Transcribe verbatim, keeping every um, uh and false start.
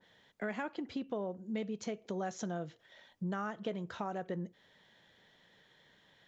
Or how can people maybe take the lesson of not getting caught up in